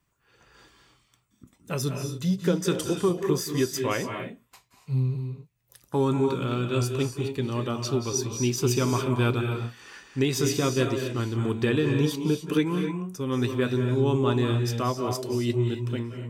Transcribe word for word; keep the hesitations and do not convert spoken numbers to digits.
Also die ganze Truppe plus wir zwei. Mhm. Und äh, das bringt mich genau dazu, was ich nächstes Jahr machen werde. Nächstes Jahr werde ich meine Modelle nicht mitbringen, sondern ich werde nur meine Star Wars Droiden mitbringen.